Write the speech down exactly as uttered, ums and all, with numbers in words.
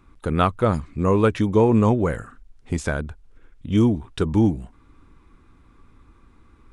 Kanaka nor let you go nowhere, he said. You, Taboo.